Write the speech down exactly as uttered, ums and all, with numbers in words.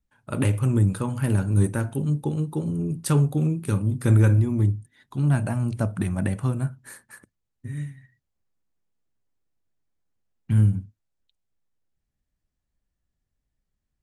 ờ, đẹp hơn mình không, hay là người ta cũng cũng cũng trông cũng kiểu như gần gần như mình, cũng là đang tập để mà đẹp hơn á. Ừ.